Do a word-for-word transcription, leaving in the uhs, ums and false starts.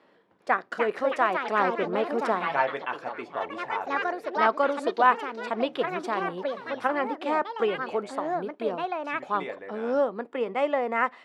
จากเคยเข้าใจกลายเป็นไม่เข้าใจกลายเป็นอคติต่อวิชาแล้วก็รู้สึกแล้วก็รู้สึกว่าฉันไม่เก่งวิชานี้ทั้งนั้นที่แค่เปลี่ยนคนสอนนิดเดียวความเออมันเปลี่ยนได้เลยนะ